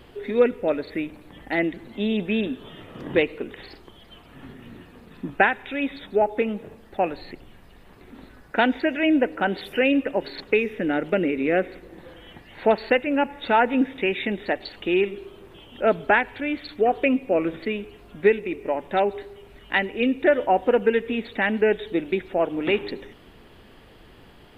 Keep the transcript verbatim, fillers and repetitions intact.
fuel policy and E V vehicles. Battery swapping policy. Considering the constraint of space in urban areas, for setting up charging stations at scale, a battery swapping policy will be brought out and interoperability standards will be formulated.